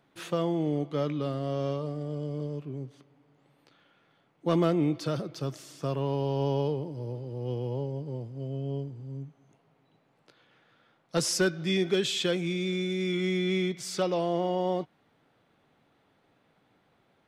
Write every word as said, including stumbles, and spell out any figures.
فوق الأرض ومن تحت الثرى. الصديق الشهيد صلاة